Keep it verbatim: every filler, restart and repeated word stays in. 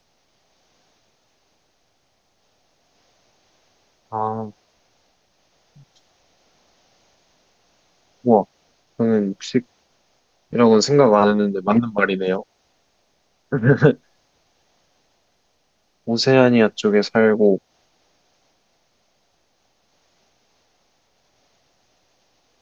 아, 우와. 저는 육식이라고는 생각 안 했는데 맞는 말이네요. 오세아니아 쪽에 살고,